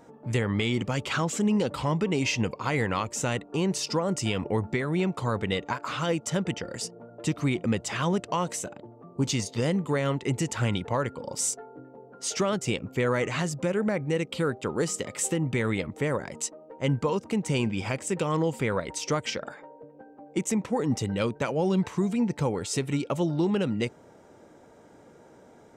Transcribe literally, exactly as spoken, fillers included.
They're made by calcining a combination of iron oxide and strontium or barium carbonate at high temperatures to create a metallic oxide, which is then ground into tiny particles. Strontium ferrite has better magnetic characteristics than barium ferrite, and both contain the hexagonal ferrite structure. It's important to note that while improving the coercivity of aluminum nickel